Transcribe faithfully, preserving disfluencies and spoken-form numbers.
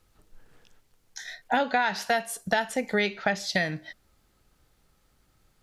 Oh gosh, that's that's a great question.